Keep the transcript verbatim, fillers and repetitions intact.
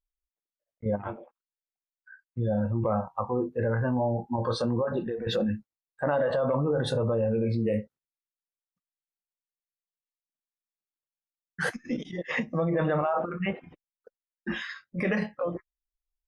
Iya, iya, sumpah. Aku tidak rasanya mau mau pesan Gojek deh besok nih. Karena ada cabang juga di Surabaya, Bebek Sinjai. Iya, emang jam-jam lapar nih. Oke deh, oke.